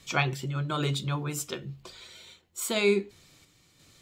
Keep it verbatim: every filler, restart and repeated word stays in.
strength and your knowledge and your wisdom. So